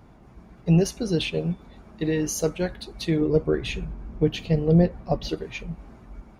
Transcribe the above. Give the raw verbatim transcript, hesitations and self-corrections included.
In this position, it is subject to libration, which can limit observation.